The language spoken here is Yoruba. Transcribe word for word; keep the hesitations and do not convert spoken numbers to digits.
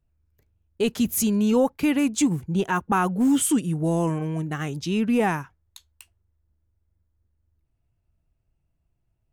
Èkìtì ni ó kéré jù ní apá gúúsù ìwọ̀-oòrùn Nàìjíríà.